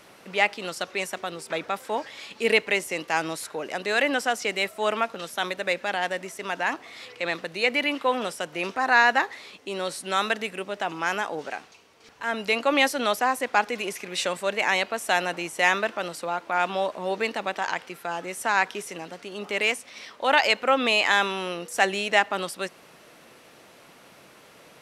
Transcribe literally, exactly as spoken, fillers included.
bem aqui nós pensa para nos vai para fora e representar a escola. Então, agora nós fazemos de forma que nós também também parada de cima da, que é para dia de rincão nós estamos parada e nosso número de grupo está mana obra. Um, de começo nós fazemos parte de inscrição for de ano passado, em dezembro, para nós como jovem estava ativado aqui, se não tem interesse. Ora é para mim um, salida para nós